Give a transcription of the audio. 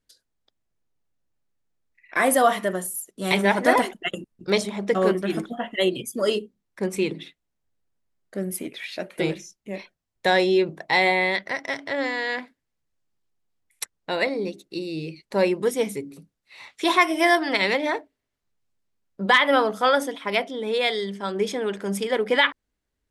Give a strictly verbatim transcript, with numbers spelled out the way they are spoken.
عايزة واحدة بس، يعني عايزه بنحطها تحت واحده. العين. ماشي، بحط اه الكونسيلر. بنحطها تحت العين، اسمه ايه؟ كونسيلر. كونسيلر، شطورة. ماشي. طيب آه آه آه آه. اقول لك ايه؟ طيب بصي يا ستي، في حاجه كده بنعملها بعد ما بنخلص الحاجات اللي هي الفاونديشن والكونسيلر وكده.